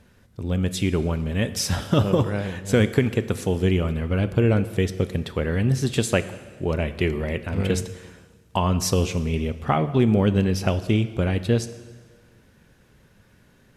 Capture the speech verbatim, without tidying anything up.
limits you to one minute. So, oh, right, right. so I couldn't get the full video on there, but I put it on Facebook and Twitter. And this is just like what I do, right? I'm right. just on social media, probably more than is healthy, but I just,